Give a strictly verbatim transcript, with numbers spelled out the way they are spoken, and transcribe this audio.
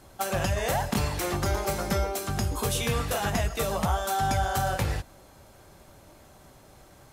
खुशियों का है त्योहार।